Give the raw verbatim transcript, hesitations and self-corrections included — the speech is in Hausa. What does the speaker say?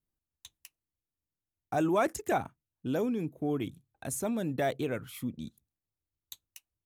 Alwatika launin kore a saman da'irar shuɗi.